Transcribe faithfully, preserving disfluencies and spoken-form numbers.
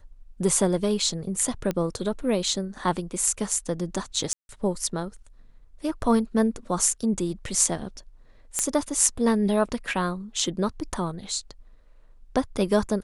this elevation inseparable to the operation having disgusted the Duchess of Portsmouth, the appointment was indeed preserved, so that the splendour of the crown should not be tarnished, but they got an